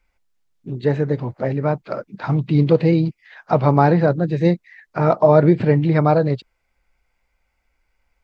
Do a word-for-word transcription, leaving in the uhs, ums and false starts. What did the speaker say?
जैसे देखो पहली बात अ, हम तीन तो थे ही. अब हमारे साथ ना जैसे अ, और भी फ्रेंडली हमारा नेचर